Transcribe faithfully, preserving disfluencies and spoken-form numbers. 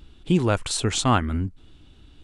He left Sir Simon